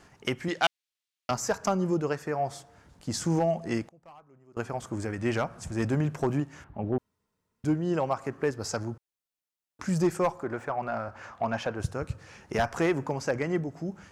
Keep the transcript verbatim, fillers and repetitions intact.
Et puis, un certain niveau de référence qui souvent est comparable au niveau de référence que vous avez déjà. Si vous avez deux mille produits, en gros, deux mille en marketplace, bah, ça vous plus d'efforts que de le faire en, a, en achat de stock. Et après, vous commencez à gagner beaucoup.